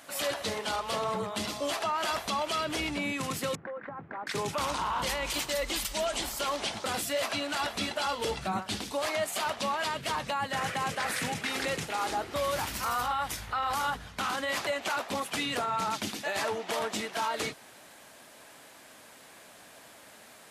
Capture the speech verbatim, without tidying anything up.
Você tem na mão um para-palma mini, o seu trovão. Tem que ter disposição pra seguir na vida louca. Conheça agora a gargalhada da submetralhadora. Ah, ah, ah, nem tenta conspirar. É o bonde da li